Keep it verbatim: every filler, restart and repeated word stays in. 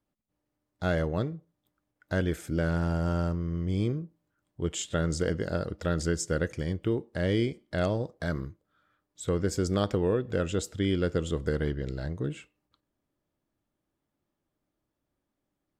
آية one, Alif Lam Mim, which translate, uh, translates directly into A L M. So this is not a word, they're just three letters of the Arabian language.